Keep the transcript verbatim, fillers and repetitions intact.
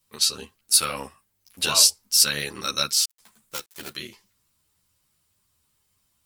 honestly. So just wow. saying that that's that's going to be